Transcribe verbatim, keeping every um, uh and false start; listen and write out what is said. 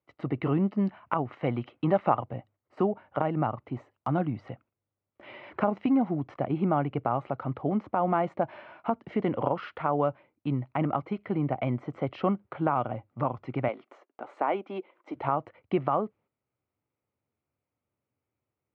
zu begründen auffällig in der Farbe. So Rail Martis Analyse. Karl Fingerhut, der ehemalige Basler Kantonsbaumeister, hat für den Roche Tower in einem Artikel in der N Z Z schon klare Worte gewählt. Das sei die, Zitat, Gewalt